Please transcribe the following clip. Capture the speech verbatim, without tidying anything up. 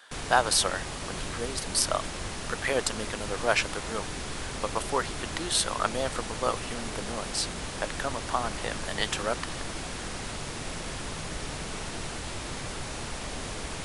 Vavasor, when he raised himself, prepared to make another rush at the room, but before he could do so, a man from below, hearing the noise, had come upon him and interrupted him.